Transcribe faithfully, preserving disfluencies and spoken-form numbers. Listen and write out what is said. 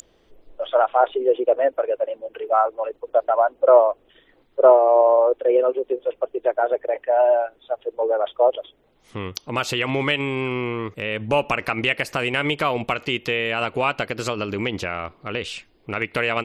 no serà fàcil, lògicament, perquè tenim un rival molt important davant, però, però traient els últims dos partits a casa crec que s'han fet molt bé les coses. Mm. Home, si hi ha un moment eh, bo per canviar aquesta dinàmica, un partit eh, adequat, aquest és el del diumenge, Aleix. Una victòria davant